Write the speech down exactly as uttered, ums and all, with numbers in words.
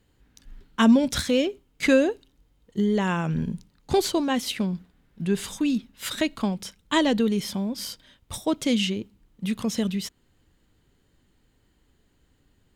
a montré que la consommation de fruits fréquente à l'adolescence protégeait du cancer du sein.